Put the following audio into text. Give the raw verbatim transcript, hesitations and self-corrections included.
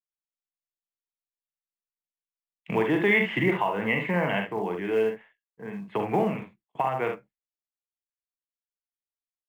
我觉得对于体力好的年轻人来说，我觉得，嗯，总共花个